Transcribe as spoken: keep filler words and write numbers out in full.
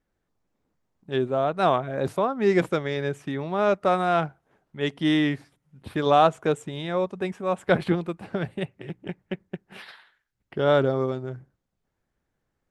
Exato. Não, é, são amigas também, né? Se uma tá na meio que se lasca assim, a outra tem que se lascar junto também. Caramba, mano.